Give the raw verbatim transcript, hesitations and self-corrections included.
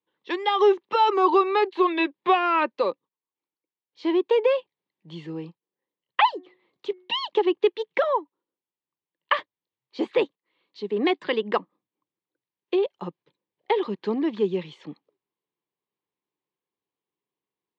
Je n'arrive pas à me remettre sur mes pattes. Je vais t'aider, dit Zoé. Aïe, tu piques avec tes piquants. Ah, je sais, je vais mettre les gants. Et hop, elle retourne le vieil hérisson.